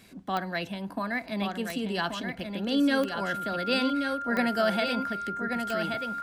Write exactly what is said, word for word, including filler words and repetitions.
bottom right hand corner, and bottom it gives right you the option corner, to pick the main note or fill it in. We're going to go ahead and click the group of three.